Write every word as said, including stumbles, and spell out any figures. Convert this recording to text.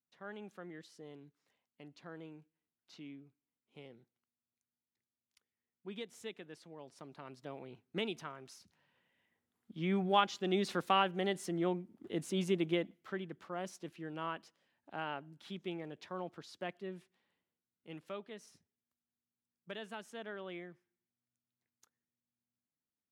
turning from your sin and turning to him. We get sick of this world sometimes, don't we? Many times. You watch the news for five minutes and you'll it's easy to get pretty depressed if you're not uh, keeping an eternal perspective in focus. But as I said earlier,